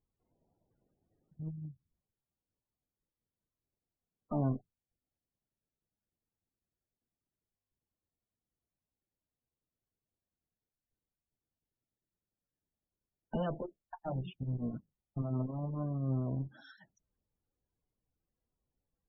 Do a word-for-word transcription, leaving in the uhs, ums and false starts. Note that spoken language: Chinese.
嗯嗯哎呀，不太是，嗯，